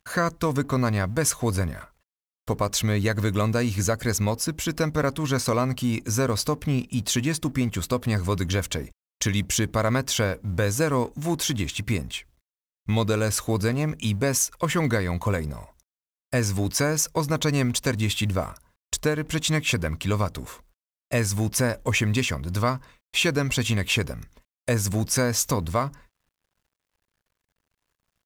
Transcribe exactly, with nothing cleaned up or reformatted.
H to wykonania bez chłodzenia. Popatrzmy, jak wygląda ich zakres mocy przy temperaturze solanki zero stopni i trzydziestu pięciu stopniach wody grzewczej, czyli przy parametrze B zero W trzydzieści pięć. Modele z chłodzeniem i bez osiągają kolejno S W C z oznaczeniem czterdzieści dwa – cztery przecinek siedem kilowatów, S W C osiemdziesiąt dwa – siedem przecinek siedem, S W C sto dwa